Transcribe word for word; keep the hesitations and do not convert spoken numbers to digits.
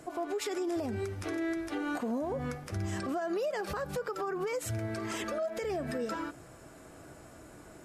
o păpușă din lemn. Cum? Vă miră faptul că vorbesc? Nu trebuie.